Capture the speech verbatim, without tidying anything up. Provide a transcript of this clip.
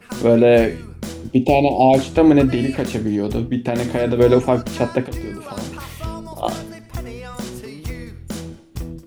Böyle bir tane ağaçta mı ne delik açabiliyordu. Bir tane kayada böyle ufak bir çatlak atıyordu falan.